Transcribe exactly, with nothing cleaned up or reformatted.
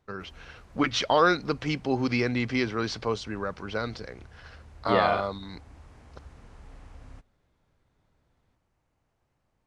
which aren't the people who the N D P is really supposed to be representing. Yeah. Um,